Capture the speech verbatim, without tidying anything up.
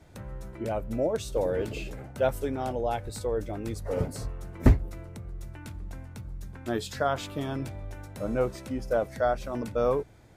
You have more storage, definitely not a lack of storage on these boats. Nice trash can, so no excuse to have trash on the boat.